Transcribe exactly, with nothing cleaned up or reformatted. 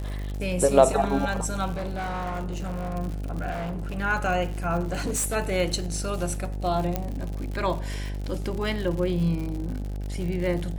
Sì, per sì, la siamo in una pianura. zona bella, diciamo, vabbè, inquinata e calda. L'estate c'è solo da scappare da qui, però tolto quello poi si vive tutto